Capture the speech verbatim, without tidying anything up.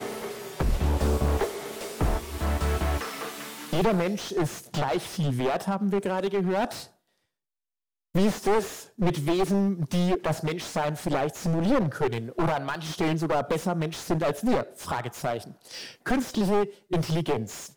Jeder Mensch ist gleich viel wert, haben wir gerade gehört. Wie ist das mit Wesen, die das Menschsein vielleicht simulieren können oder an manchen Stellen sogar besser Mensch sind als wir? Fragezeichen. Künstliche Intelligenz.